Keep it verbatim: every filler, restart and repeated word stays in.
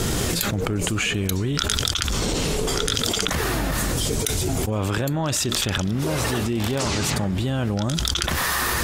Est-ce qu'on peut le toucher? Oui. On va vraiment essayer de faire masse de dégâts en restant bien loin.